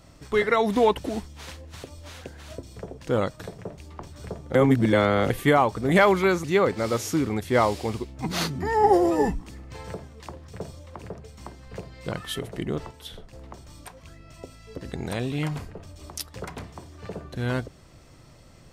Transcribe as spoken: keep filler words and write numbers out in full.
Поиграл в дотку. Так. Бля, фиалка. Ну я уже сделать, надо сыр на фиалку. Он такой... Так, все, вперед. Погнали. Так.